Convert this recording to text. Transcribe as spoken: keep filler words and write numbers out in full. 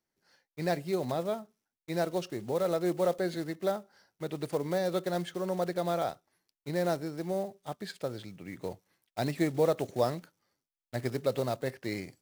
Είναι αργή ομάδα, είναι αργός και η Μπόρα. Δηλαδή η Μπόρα παίζει δίπλα με τον Ντεφορμέ εδώ και ένα μισή χρόνο ο Μαντί Καμαρά. Είναι ένα δίδυμο απίστευτα δυσλειτουργικό. Αν είχε η Μπόρα του Χουάνκ, να έχει δίπλα του ένα παίκτη